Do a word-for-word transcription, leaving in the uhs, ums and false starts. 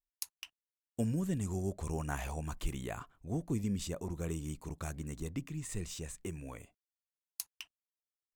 Ũmũthĩ nĩ gũgũkorwo na heho makĩria, gũkũ ithimi cia ũrugarĩ igĩikũrũka nginyagia degree Celsius ĩmwe.